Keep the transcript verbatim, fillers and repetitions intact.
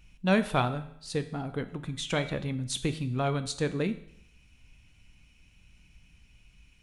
"No, father," said Margaret, looking straight at him and speaking low and steadily.